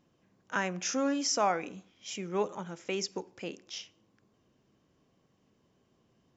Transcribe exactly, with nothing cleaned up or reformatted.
I am truly sorry she wrote on her Facebook page